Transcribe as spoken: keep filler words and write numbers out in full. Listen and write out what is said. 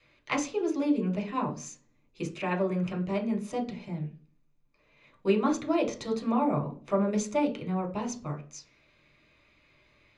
As he was leaving the house, his travelling companion said to him, "We must wait till tomorrow from a mistake in our passports."